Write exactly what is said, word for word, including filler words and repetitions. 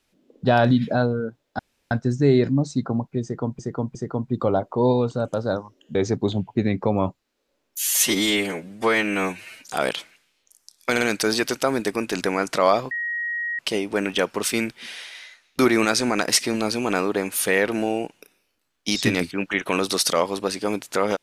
Ya al- al- antes de irnos, sí, como que se, compl- se, compl- se complicó la cosa, pasaron, se puso un poquito incómodo. Sí, bueno, a ver. Bueno, entonces yo te- también te conté el tema del trabajo, que ahí, bueno, ya por fin duré una semana, es que una semana duré enfermo y tenía Sí, que cumplir con los dos trabajos, básicamente trabajé